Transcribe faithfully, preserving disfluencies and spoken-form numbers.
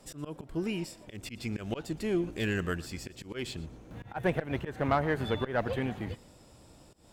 and local police and teaching them what to do in an emergency situation. I think having the kids come out here is a great opportunity.